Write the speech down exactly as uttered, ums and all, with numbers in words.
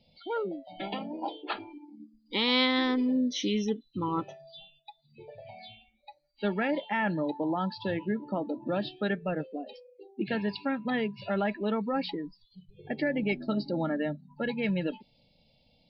And she's a moth. The red admiral belongs to a group called the brush-footed butterflies, because its front legs are like little brushes. I tried to get close to one of them, but it gave me the